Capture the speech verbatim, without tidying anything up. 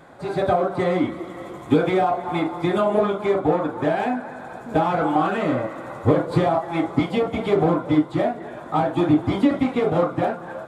সেটা হচ্ছে এই, যদি আপনি তৃণমূলকে ভোট দেন তার মানে হচ্ছে আপনি বিজেপিকে ভোট দিচ্ছেন, আর যদি বিজেপিকে ভোট দেন